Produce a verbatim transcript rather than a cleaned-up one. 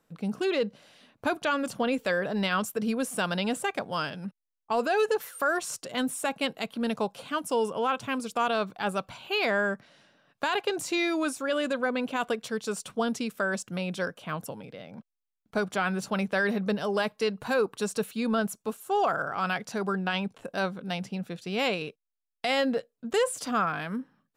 concluded, Pope John the twenty-third announced that he was summoning a second one. Although the first and second ecumenical councils a lot of times are thought of as a pair, Vatican Two was really the Roman Catholic Church's twenty-first major council meeting. Pope John the twenty-third had been elected pope just a few months before, on October ninth of nineteen fifty-eight. And this time,